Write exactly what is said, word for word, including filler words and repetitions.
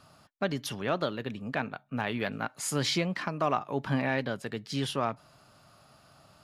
那你主要的那个灵感的来源呢，是先看到了 OpenAI 的这个技术啊，